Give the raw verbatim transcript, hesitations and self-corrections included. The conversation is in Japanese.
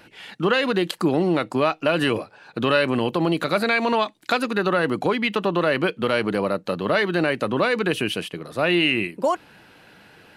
ドライブで聴く音楽はラジオはドライブのお供に欠かせないものは家族でドライブ、恋人とドライブ、ドライブで笑った、ドライブで泣いた、ドライブで出社してください。